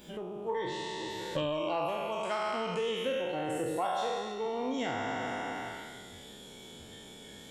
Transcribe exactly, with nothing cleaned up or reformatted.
București. Avem contractul de I Z, pe care se face în România.